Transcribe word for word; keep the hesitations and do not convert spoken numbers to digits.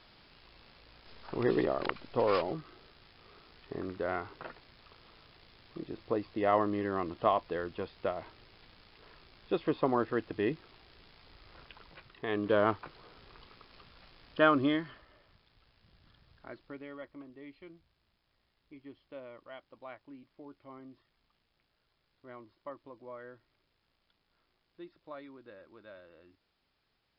So here we are with the Toro, and uh, we just placed the hour meter on the top there, just uh, just for somewhere for it to be. And uh, down here, as per their recommendation, you just uh, wrap the black lead four times around the spark plug wire. They supply you with a with a